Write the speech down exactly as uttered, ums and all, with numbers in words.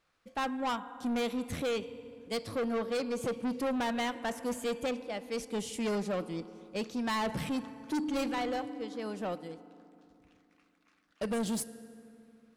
C'est pas moi qui mériterais d'être honorée, mais c'est plutôt ma mère, parce que c'est elle qui a fait ce que je suis aujourd'hui et qui m'a appris toutes les valeurs que j'ai aujourd'hui. Eh ben, juste